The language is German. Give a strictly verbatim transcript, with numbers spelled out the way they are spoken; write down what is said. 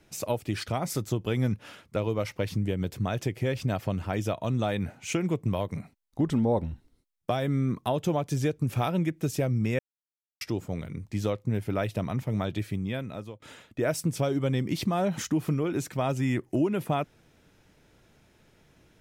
auf die Straße zu bringen. Darüber sprechen wir mit Malte Kirchner von Heise Online. Schönen guten Morgen. Guten Morgen. Beim automatisierten Fahren gibt es ja mehr Stufungen. Die sollten wir vielleicht am Anfang mal definieren. Also die ersten zwei übernehme ich mal. Stufe null ist quasi ohne Fahrt.